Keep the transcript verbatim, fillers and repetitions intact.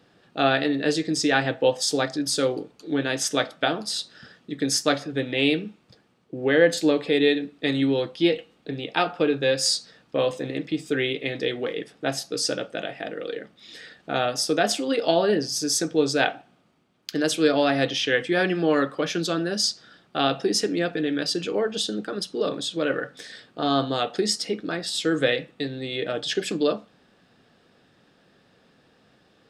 Uh, and as you can see, I have both selected. So when I select bounce, you can select the name, where it's located, and you will get in the output of this both an M P three and a wave. That's the setup that I had earlier. Uh, so that's really all it is. It's as simple as that. And that's really all I had to share. If you have any more questions on this, uh, please hit me up in a message or just in the comments below, which is whatever. Um, uh, please take my survey in the uh, description below.